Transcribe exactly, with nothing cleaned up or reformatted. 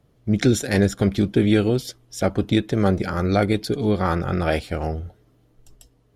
Mittels eines Computervirus sabotierte man die Anlage zur Urananreicherung.